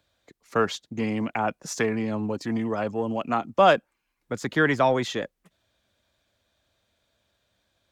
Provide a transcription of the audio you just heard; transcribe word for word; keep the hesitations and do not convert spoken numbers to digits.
first game at the stadium with your new rival and whatnot. But but security's always shit.